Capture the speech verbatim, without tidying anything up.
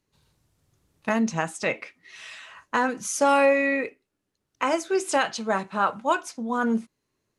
Fantastic. Um, so as we start to wrap up, what's one